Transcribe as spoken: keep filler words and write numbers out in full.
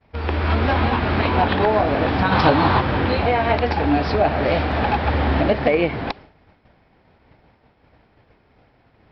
長城，哎呀，喺個城啊，少人嚟，係乜地？